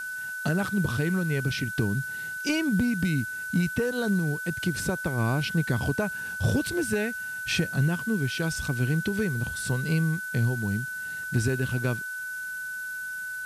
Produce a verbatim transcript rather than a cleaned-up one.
אנחנו בחיים לא נהיה בשלטון, אם ביבי ייתן לנו את כבשת הרעש, ניקח אותה, חוץ מזה שאנחנו וש"ס חברים טובים, אנחנו שונאים הומואים, וזה דרך אגב